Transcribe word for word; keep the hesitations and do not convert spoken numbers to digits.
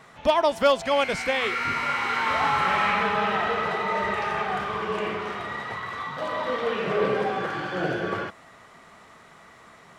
Bartlesville's going to state.